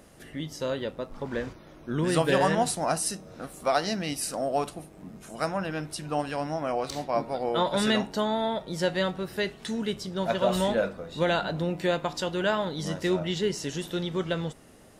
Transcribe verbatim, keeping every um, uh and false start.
fluide, ça, il n'y a pas de problème. Les environnements sont assez variés, mais on retrouve vraiment les mêmes types d'environnements malheureusement par rapport au en, en même temps, ils avaient un peu fait tous les types d'environnements. Voilà, donc à partir de là, ils ouais, étaient obligés. C'est juste au niveau de la monstruosité